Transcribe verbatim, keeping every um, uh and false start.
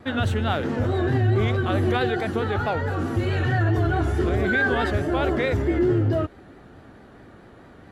Nacional y alcalde del Cantón de Pauta. Nos dirigimos hacia el parque.